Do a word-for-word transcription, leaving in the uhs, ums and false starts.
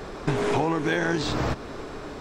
Polar bears.